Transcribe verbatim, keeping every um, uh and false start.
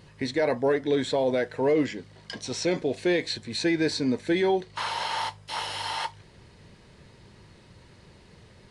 he's got to break loose all that corrosion. It's a simple fix. If you see this in the field,